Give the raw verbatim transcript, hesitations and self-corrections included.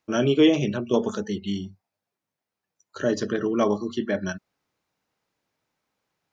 แล้วนี่ก็ยังเห็นทำตัวปกติดีใครจะไปรู้เราว่าเขาคิดแบบนั้น